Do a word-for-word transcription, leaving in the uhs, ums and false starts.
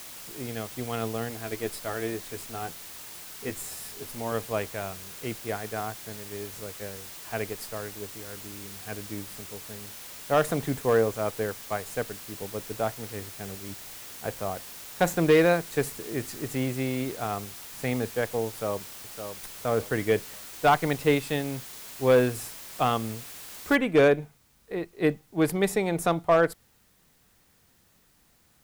you know, if you want to learn how to get started, it's just not, it's it's more of like um, A P I doc than it is like a how to get started with E R B and how to do simple things. There are some tutorials out there by separate people, but the documentation is kind of weak, I thought. Custom data, just it's it's easy, um, same as Jekyll, so so that was pretty good. Documentation was um, pretty good. It, it was missing in some parts.